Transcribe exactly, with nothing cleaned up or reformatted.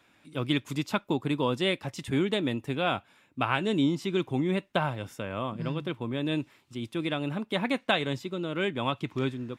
여기를 굳이 찾고 그리고 어제 같이 조율된 멘트가 많은 인식을 공유했다였어요. 이런 음. 것들 보면은 이제 이쪽이랑은 함께 하겠다 이런 시그널을 명확히 보여준